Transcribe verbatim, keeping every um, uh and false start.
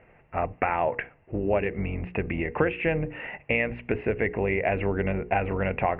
about what it means to be a Christian, and specifically, as we're gonna as we're gonna talk